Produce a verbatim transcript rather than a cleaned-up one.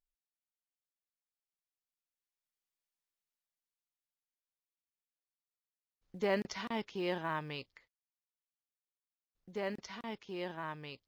Dentalkeramik, Dentalkeramik.